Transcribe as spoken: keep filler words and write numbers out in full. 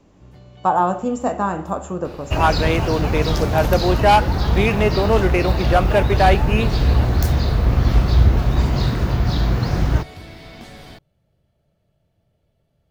But our team sat down and thought through the process. भाग रहे दो लुटेरों को धर दबोचा, भीड़ ने दोनों लुटेरों की जमकर पिटाई की।